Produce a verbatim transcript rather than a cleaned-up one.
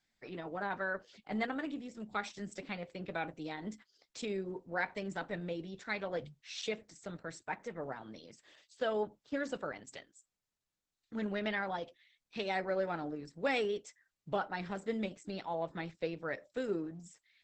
you know, whatever. And then I'm going to give you some questions to kind of think about at the end to wrap things up and maybe try to like shift some perspective around these. So here's a, for instance, when women are like, hey, I really want to lose weight, but my husband makes me all of my favorite foods